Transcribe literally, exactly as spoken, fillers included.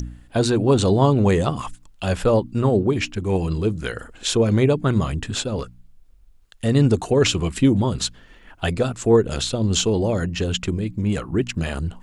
As it was a long way off, I felt no wish to go and live there, so I made up my mind to sell it. And in the course of a few months, I got for it a sum so large as to make me a rich man